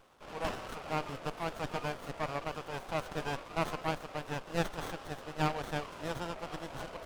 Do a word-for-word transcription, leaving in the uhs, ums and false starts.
góra przed nami, do końca kadencji parlamentu to jest czas, kiedy nasze państwo będzie jeszcze szybciej zmieniało się. Wierzę, że to wynik